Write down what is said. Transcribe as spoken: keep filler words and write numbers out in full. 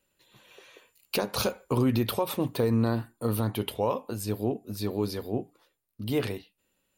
quatre rue des Trois Fontaines, vingt-trois, zéro zéro zéro, Guéret